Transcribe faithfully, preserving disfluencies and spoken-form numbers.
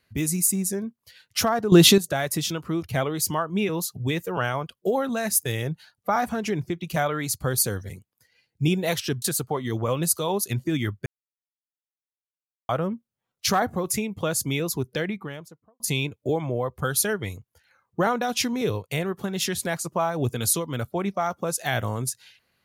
busy season? Try delicious dietitian-approved calorie-smart meals with around or less than five hundred fifty calories per serving. Need an extra to support your wellness goals and feel your bottom? Try Protein Plus meals with thirty grams of protein or more per serving. Round out your meal and replenish your snack supply with an assortment of forty-five plus add-ons